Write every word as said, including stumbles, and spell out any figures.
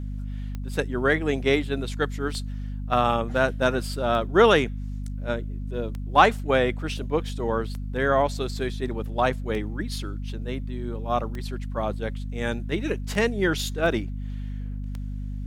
Just that you're regularly engaged in the Scriptures. Uh, that that is uh, really uh, the Lifeway Christian bookstores. They're also associated with Lifeway Research, and they do a lot of research projects. And they did a ten-year study